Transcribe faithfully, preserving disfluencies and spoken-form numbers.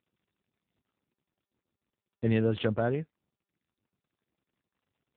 Any of those jump out at you?